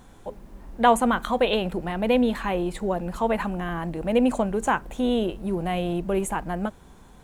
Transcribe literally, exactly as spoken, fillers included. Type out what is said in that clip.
เราสมัครเข้าไปเองถูกไหมไม่ได้มีใครชวนเข้าไปทำงานหรือไม่ได้มีคนรู้จักที่อยู่ในบริษัทนั้นมา